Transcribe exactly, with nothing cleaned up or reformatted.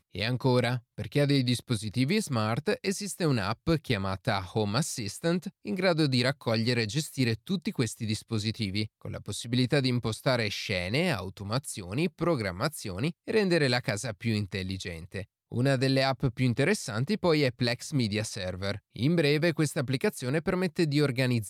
E ancora, per chi ha dei dispositivi smart esiste un'app chiamata Home Assistant in grado di raccogliere e gestire tutti questi dispositivi, con la possibilità di impostare scene, automazioni, programmazioni e rendere la casa più intelligente. Una delle app più interessanti poi è Plex Media Server. In breve, questa applicazione permette di organizzare